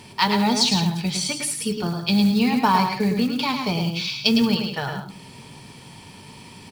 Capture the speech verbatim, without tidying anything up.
at a restaurant for six people in a nearby Caribbean cafe in Waiteville.